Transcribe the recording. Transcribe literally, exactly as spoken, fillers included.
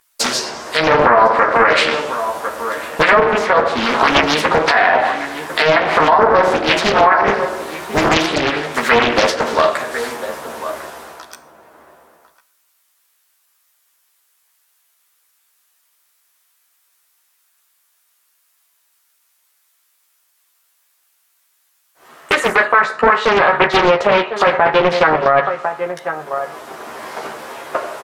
in overall preparation. We hope this helps you on your musical path, and from all of us at U T Norton, we wish you the very best of luck. This is the first portion of Virginia Take, played by Dennis Youngblood.